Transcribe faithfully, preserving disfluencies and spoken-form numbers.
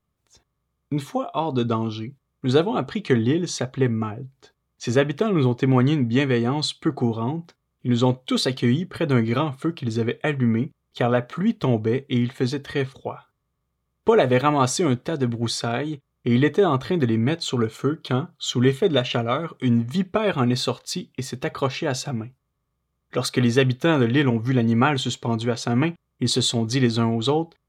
Une fois hors de danger, nous avons appris que l'île s'appelait Malte. Ses habitants nous ont témoigné une bienveillance peu courante. Ils nous ont tous accueillis près d'un grand feu qu'ils avaient allumé, car la pluie tombait et il faisait très froid. Paul avait ramassé un tas de broussailles et il était en train de les mettre sur le feu quand, sous l'effet de la chaleur, une vipère en est sortie et s'est accrochée à sa main. Lorsque les habitants de l'île ont vu l'animal suspendu à sa main, ils se sont dit les uns aux autres